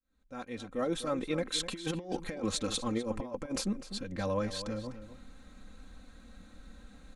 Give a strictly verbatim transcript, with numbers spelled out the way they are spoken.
"That is a gross and inexcusable carelessness on your part, Benson," said Galloway sternly.